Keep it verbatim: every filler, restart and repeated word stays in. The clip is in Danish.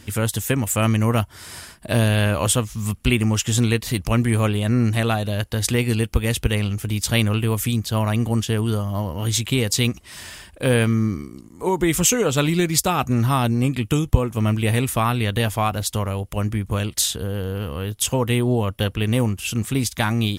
de første femogfyrre minutter, øh, og så blev det måske sådan lidt et Brøndby-hold i anden halvleg, der, der slækkede lidt på gaspedalen, fordi tre nul, det var fint, så var der ingen grund til at ud og, og risikere ting. Øhm, O B forsøger sig lige lidt i starten, har en enkelt dødbold, hvor man bliver halvfarlig, og derfra der står der jo Brøndby på alt. Øh, og jeg tror, det er ord, der blev nævnt sådan flest gange i,